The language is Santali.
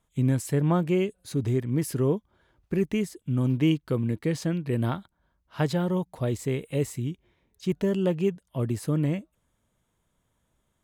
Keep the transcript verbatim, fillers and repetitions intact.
ᱤᱱᱟᱹ ᱥᱮᱨᱢᱟ ᱜᱮ ᱥᱩᱫᱷᱤᱨ ᱢᱤᱥᱨᱚ ᱯᱨᱤᱛᱤᱥ ᱱᱚᱱᱫᱤ ᱠᱚᱢᱤᱭᱩᱱᱤᱠᱮᱥᱚᱱᱥ ᱨᱮᱱᱟᱜ ᱦᱟᱡᱟᱨᱳᱸ ᱠᱷᱳᱣᱟᱭᱥᱮᱸ ᱮᱭᱥᱤ ᱪᱤᱛᱟᱹᱨ ᱞᱟᱹᱜᱤᱫ ᱚᱰᱤᱥᱚᱱ ᱮ